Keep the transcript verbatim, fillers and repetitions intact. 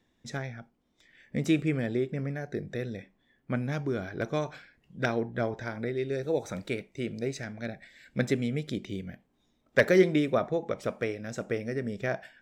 ใช่ครับจริงๆพรีเมียร์ลีกเนี่ยไม่น่าตื่นเต้นเลยมันน่าเบื่อแล้วก็เดาเดาทางได้เรื่อยๆเขาบอกสังเกตทีมได้แชมป์ก็ได้มันจะมีไม่กี่ทีมอ่ะแต่ก็ยังดีกว่าพวกแบบสเปนนะสเปนก็จะมีแค่